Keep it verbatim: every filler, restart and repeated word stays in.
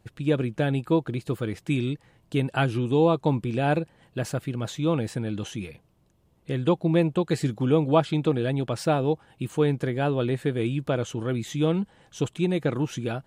espía británico Christopher Steele, quien ayudó a compilar las afirmaciones en el dossier. El documento, que circuló en Washington el año pasado y fue entregado al F B I para su revisión, sostiene que Rusia